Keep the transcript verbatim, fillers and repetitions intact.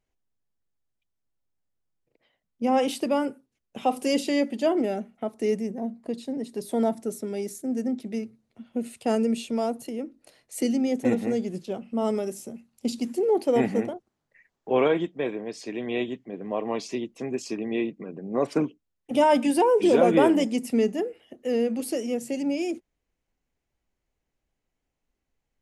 Ya işte ben haftaya şey yapacağım ya, haftaya değil ha, kaçın işte son haftası Mayıs'ın, dedim ki bir hafif kendimi şımartayım. Selimiye Hı tarafına hı. gideceğim, Marmaris'e. Hiç gittin mi o Hı hı. taraflara? Oraya gitmedim ve Selimiye'ye gitmedim. Marmaris'e gittim de Selimiye'ye gitmedim. Nasıl? Ya güzel Güzel diyorlar, bir yer ben de mi? gitmedim. Ee, bu se ya Selimiye'ye